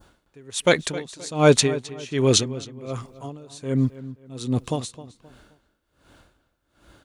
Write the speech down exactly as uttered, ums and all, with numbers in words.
The respectable society of which he was a member honours him as an apostle.